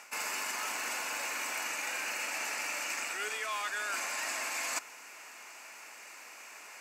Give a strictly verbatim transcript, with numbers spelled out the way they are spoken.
Through the auger.